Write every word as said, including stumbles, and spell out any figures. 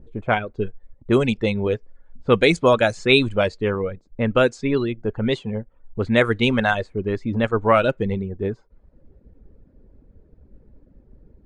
your child to do anything with. So baseball got saved by steroids. And Bud Selig, the commissioner, was never demonized for this. He's never brought up in any of this.